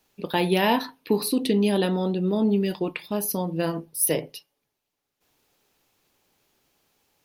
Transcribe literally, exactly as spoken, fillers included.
Braillard pour soutenir l'amendement numéro trois cent vingt-sept.